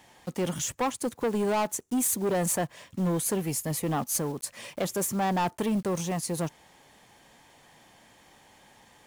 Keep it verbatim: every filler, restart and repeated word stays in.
ter resposta de qualidade e segurança no Serviço Nacional de Saúde. Esta semana há trinta urgências